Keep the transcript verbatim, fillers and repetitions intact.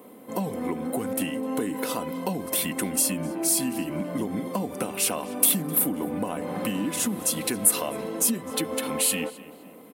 奥龙官邸北看奥体中心，西临龙奥大厦，天赋龙脉，别墅级珍藏，见证城市。